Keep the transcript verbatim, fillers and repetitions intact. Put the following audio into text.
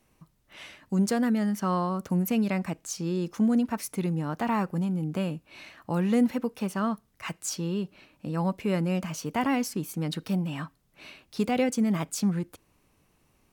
운전하면서 동생이랑 같이 굿모닝 팝스 들으며 따라하곤 했는데 얼른 회복해서 같이 영어 표현을 다시 따라할 수 있으면 좋겠네요. 기다려지는 아침 루틴.